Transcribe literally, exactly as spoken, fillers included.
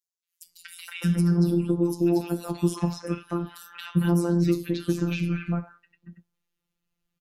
Geschmack.